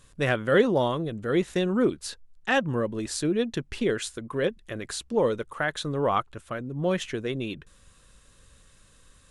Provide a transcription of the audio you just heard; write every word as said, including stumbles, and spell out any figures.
They have very long and very thin roots, admirably suited to pierce the grit and explore the cracks in the rock to find the moisture they need.